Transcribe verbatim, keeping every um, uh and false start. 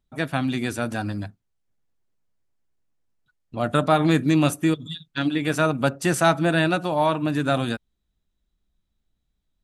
क्या फैमिली के साथ जाने में? वाटर पार्क में इतनी मस्ती होती है फैमिली के साथ, बच्चे साथ में रहे ना तो और मजेदार हो जाता